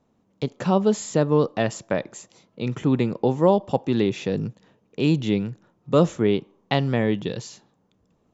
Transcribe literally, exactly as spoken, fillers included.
it covers several aspects including overall population ageing birth rate and marriages